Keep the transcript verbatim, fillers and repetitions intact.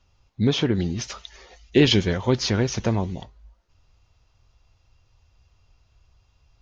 Monsieur le ministre, et je vais retirer cet amendement.